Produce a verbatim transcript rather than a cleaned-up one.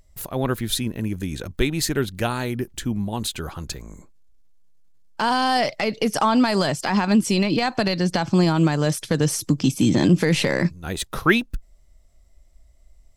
I wonder if you've seen any of these. A Babysitter's Guide to Monster Hunting. Uh, it's on my list. I haven't seen it yet, but it is definitely on my list for the spooky season for sure. Nice. Creep.